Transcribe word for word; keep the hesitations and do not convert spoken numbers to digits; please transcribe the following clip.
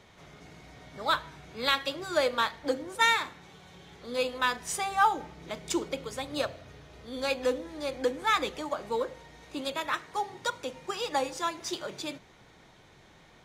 Đúng không ạ? Là cái người mà đứng ra, người mà xê e ô là chủ tịch của doanh nghiệp, người đứng người đứng ra để kêu gọi vốn, thì người ta đã cung cấp cái quỹ đấy cho anh chị ở trên